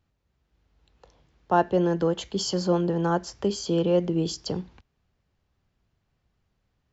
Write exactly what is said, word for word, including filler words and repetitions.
папины дочки сезон двенадцатый серия двести